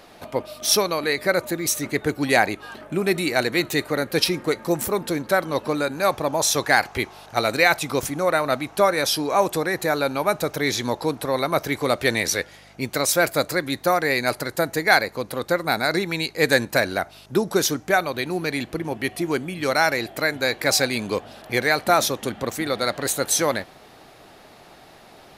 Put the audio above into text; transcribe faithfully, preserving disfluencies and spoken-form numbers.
Sono le caratteristiche peculiari. Lunedì alle venti e quarantacinque confronto interno col neopromosso Carpi. All'Adriatico finora una vittoria su Autorete al novantatreesimo contro la matricola pianese. In trasferta tre vittorie in altrettante gare contro Ternana, Rimini ed Entella. Dunque sul piano dei numeri il primo obiettivo è migliorare il trend casalingo. In realtà sotto il profilo della prestazione